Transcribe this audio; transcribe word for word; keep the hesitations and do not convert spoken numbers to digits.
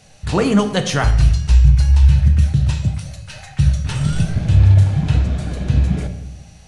Clean up the track.